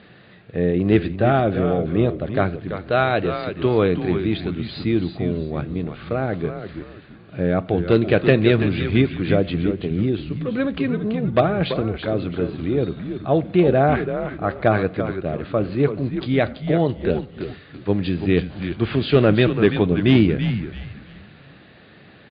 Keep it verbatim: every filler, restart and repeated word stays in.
É inevitável o aumento da carga tributária, citou a entrevista do Ciro com o Armínio Fraga, é, apontando que até mesmo os ricos já admitem isso. O problema é que não basta, no caso brasileiro, alterar a carga tributária, fazer com que a conta, vamos dizer, do funcionamento da economia